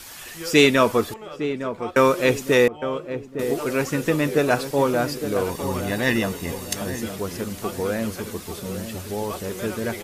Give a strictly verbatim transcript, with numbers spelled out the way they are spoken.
Sí, no, por supuesto. Sí, no, por pero este, pero este, recientemente las olas lo, lo señalarían, que a veces puede ser un poco denso porque son muchas voces, etcétera.